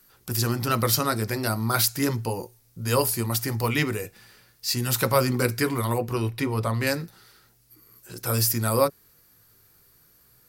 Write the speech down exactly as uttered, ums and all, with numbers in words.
Precisamente una persona que tenga más tiempo de ocio, más tiempo libre, si no es capaz de invertirlo en algo productivo también, está destinado a